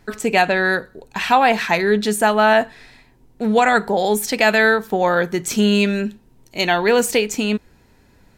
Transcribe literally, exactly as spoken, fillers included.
work together, how I hired Gisela, what our goals together for the team, in our real estate team.